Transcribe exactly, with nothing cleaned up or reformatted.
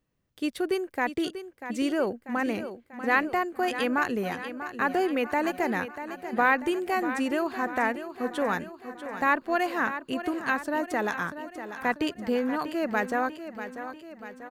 ᱠᱤᱪᱷᱩ ᱫᱤᱱ ᱠᱟᱹᱴᱤᱡ ᱡᱤᱨᱟᱹᱣ ᱢᱟᱱᱮ ᱨᱟᱱᱴᱟᱱ ᱠᱚᱭ ᱮᱢᱟᱜ ᱞᱮᱭᱟ, ᱟᱫᱚᱭ ᱢᱮᱛᱟᱞᱮ ᱠᱟᱱᱟ ᱵᱟᱨᱫᱤᱱ ᱜᱟᱱ ᱡᱤᱨᱟᱹᱣ ᱦᱟᱛᱟᱲ ᱦᱚᱪᱚᱣᱟᱱ, ᱛᱟᱨᱯᱚᱨᱮ ᱦᱟᱸᱜ ᱤᱛᱩᱱ ᱟᱥᱲᱟᱭ ᱪᱟᱞᱟᱜᱼᱟ᱾ ᱠᱟᱹᱴᱤᱡ ᱰᱷᱮᱨ ᱧᱚᱜ ᱜᱮ ᱵᱟᱡᱟᱣ